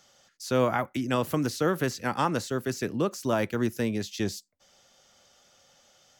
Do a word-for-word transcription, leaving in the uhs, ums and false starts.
So, I, you know, from the surface, uh, on the surface, it looks like everything is just